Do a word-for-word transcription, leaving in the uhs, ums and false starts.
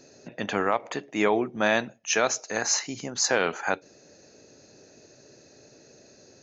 interrupted the old man just as he himself had